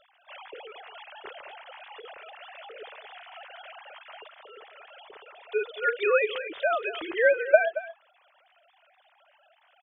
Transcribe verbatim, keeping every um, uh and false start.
The circulation sound, did you hear that?